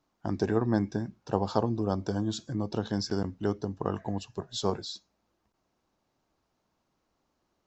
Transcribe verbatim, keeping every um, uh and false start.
Anteriormente, trabajaron durante años en otra agencia de empleo temporal como supervisores.